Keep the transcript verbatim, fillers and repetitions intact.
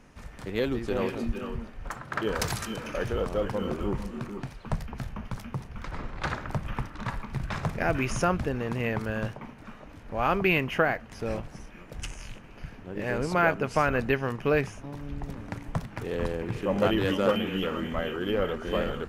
Did he loot it out? Yeah, I could have tell from the roof. Gotta be something in here, man. Well, I'm being tracked, so yeah, we might have to find a different place. Yeah, we should. Somebody be done here. We might really have to find.